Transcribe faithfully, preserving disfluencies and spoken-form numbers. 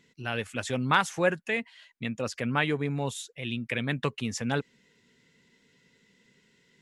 la deflación más fuerte, mientras que en mayo vimos el incremento quincenal